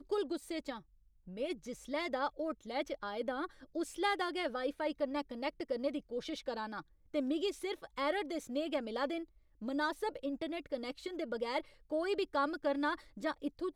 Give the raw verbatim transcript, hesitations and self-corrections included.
बिलकुल गुस्से च आं! में जिसलै दा होटलै च आए दा आं उसलै दा गै वाई फाई कन्नै कनैक्ट करने दी कोशश करा ना आं, ते मिगी सिर्फ ऐरर दे सनेहे गै मिला दे न। मनासब इंटरनैट्ट कनैक्शन दे बगैर कोई बी कम्म करना जां इत्थूं